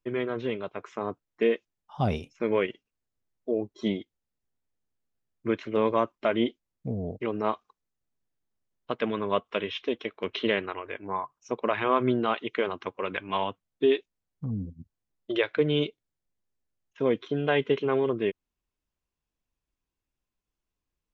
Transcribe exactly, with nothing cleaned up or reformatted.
有名な寺院がたくさんあって、はい。すごい大きい仏像があったり、おー、いろんな建物があったりして結構綺麗なので、まあ、そこら辺はみんな行くようなところで回って、うん。逆にすごい近代的なもので